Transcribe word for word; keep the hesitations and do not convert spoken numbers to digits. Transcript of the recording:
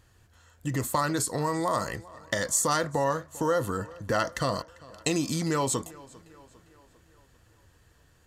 You can find us online at sidebar forever dot com. Any emails or